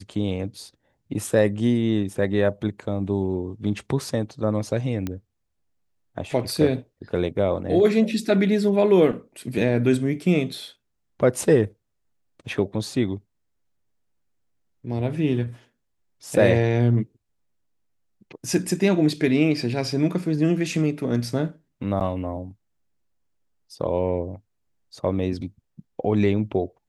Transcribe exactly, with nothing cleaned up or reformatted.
quinhentos e segue, segue aplicando vinte por cento da nossa renda. Acho que Pode fica, ser. fica legal, né? Ou a gente estabiliza um valor, é dois mil e quinhentos. Pode ser. Acho que eu consigo. Maravilha. Certo. É, Você você tem alguma experiência já? Você nunca fez nenhum investimento antes, né? Não, não. Só, só mesmo olhei um pouco.